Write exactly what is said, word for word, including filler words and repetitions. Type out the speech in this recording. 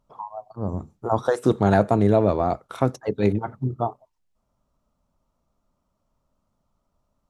แบบว่าเราเคยสุดมาแล้วตอนนี้เราแบบว่าเข้าใจตัวเองมากขึ้นก็